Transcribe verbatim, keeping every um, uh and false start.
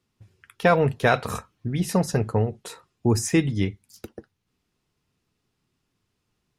quarante-quatre, huit cent cinquante au Cellier